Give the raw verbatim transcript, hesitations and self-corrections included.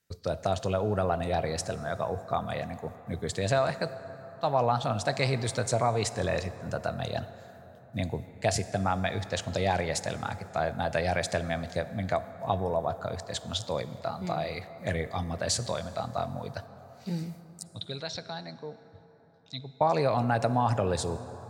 juttu, että taas tulee uudenlainen järjestelmä, joka uhkaa meidän niin kuin nykyistä. Ja se on ehkä tavallaan se on sitä kehitystä, että se ravistelee sitten tätä meidän niin kuin käsittämäämme yhteiskuntajärjestelmääkin tai näitä järjestelmiä, mitkä, minkä avulla vaikka yhteiskunnassa toimitaan mm. tai eri ammateissa toimitaan tai muita. Mm. Mutta kyllä tässä kai niin kuin, niin kuin paljon on näitä mahdollisuuksia